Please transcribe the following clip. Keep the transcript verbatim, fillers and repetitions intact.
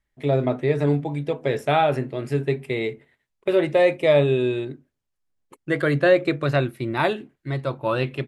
que las materias están un poquito pesadas, entonces de que, pues ahorita de que al, de que ahorita de que pues al final me tocó de que